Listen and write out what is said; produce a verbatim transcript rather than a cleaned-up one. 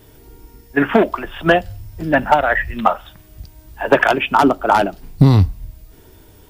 للفوق للسماء الا نهار عشرين مارس. هذاك علاش نعلق العالم. مم.